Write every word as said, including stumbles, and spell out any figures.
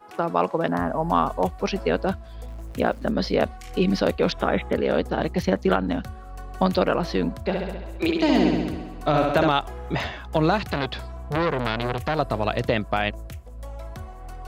Valko-Venäjän omaa oppositiota ja tämmöisiä ihmisoikeustaistelijoita, eli siellä tilanne on todella synkkä. Miten äh, tämä on lähtenyt vyörymään juuri tällä tavalla eteenpäin?